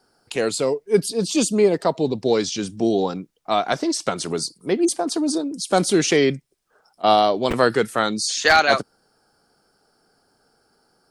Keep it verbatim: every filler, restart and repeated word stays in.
care. So it's it's just me and a couple of the boys just bull, and uh, I think Spencer was maybe Spencer was in Spencer Shade, uh, one of our good friends. Shout out.